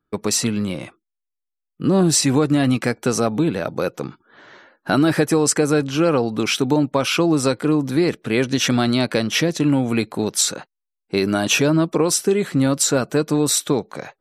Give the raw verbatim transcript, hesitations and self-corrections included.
посильнее. Но сегодня они как-то забыли об этом. Она хотела сказать Джералду, чтобы он пошел и закрыл дверь, прежде чем они окончательно увлекутся. Иначе она просто рехнется от этого стука.